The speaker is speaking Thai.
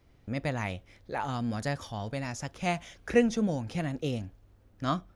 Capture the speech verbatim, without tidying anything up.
ไม่เป็นไรแล้วหมอจะขอเวลาสักแค่ครึ่งชั่วโมงแค่นั้นเองเนาะ